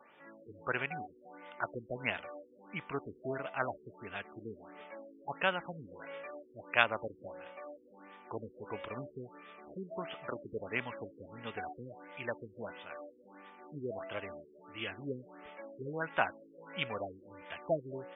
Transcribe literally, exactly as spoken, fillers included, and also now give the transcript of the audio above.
en prevenir, acompañar y proteger a la sociedad chilena, a cada familia, a cada persona. Con este compromiso, juntos recuperaremos el camino de la paz y la confianza y demostraremos día a día lealtad y moral intachable